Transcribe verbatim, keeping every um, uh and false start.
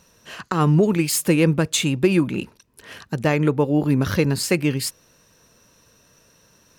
האמור להסתיים בתשיעי ביולי. עדיין לא ברור אם אכן הסגר